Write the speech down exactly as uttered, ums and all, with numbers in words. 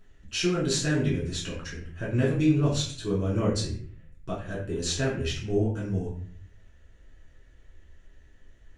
True understanding of this doctrine had never been lost to a minority, but had been established more and more.